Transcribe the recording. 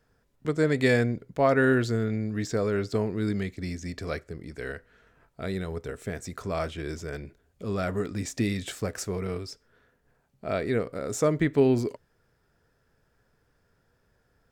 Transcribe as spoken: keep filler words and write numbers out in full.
But then again, botters and resellers don't really make it easy to like them either. Uh, you know, with their fancy collages and elaborately staged flex photos. Uh, you know, uh, some people's